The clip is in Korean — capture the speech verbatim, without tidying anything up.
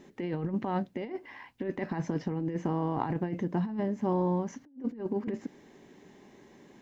때 여름방학 때 이럴 때 가서 저런 데서 아르바이트도 하면서 스페인도 배우고 그랬었